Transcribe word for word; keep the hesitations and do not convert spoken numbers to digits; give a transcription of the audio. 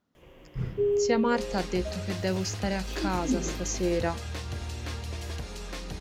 Zia Marta ha detto che devo stare a casa stasera.